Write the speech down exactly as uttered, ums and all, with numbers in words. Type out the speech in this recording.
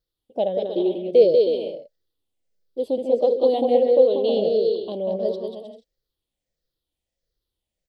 からねって言って、で、そっちの学校辞める頃に、あの、